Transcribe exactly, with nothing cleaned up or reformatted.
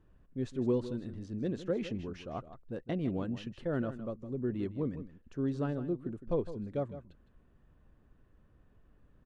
Mister Wilson and his administration were shocked that anyone should care enough about the liberty of women to resign a lucrative post in the government.